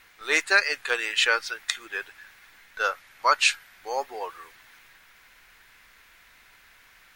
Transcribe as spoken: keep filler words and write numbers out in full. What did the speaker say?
Later incarnations included the Much More Ballroom.